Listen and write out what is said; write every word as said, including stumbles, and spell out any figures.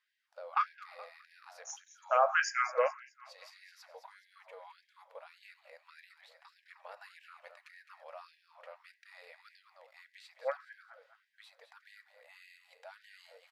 La verdad que hace poco, estaba pensando. Sí, sí, hace poco yo, yo estuve por ahí en, en Madrid visitando a mi hermana y realmente quedé enamorado. Realmente, bueno, bueno, eh, visité también, visité también eh, Italia y